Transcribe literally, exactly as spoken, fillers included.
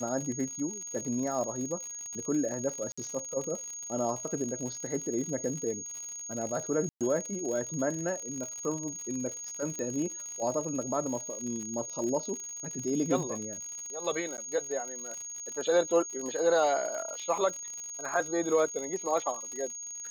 انا عندي فيديو تجميعه رهيبه لكل اهداف واسيستات كاكا، انا اعتقد انك مستحيل تلاقيه في مكان تاني. انا هبعته لك دلوقتي واتمنى انك تفضل انك تستمتع بيه، واعتقد انك بعد ما ما تخلصه هتدعي لي جدا يعني. يلا بينا بجد يعني، ما انت مش قادر تقول، مش قادر اشرح لك انا حاسس بايه دلوقتي، انا جسمي اشعر بجد.